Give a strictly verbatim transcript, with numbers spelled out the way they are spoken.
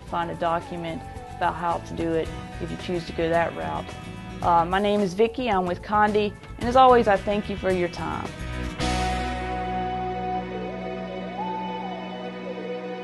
find a document about how to do it if you choose to go that route. Uh, my name is Vicki, I'm with Condi, and as always I thank you for your time.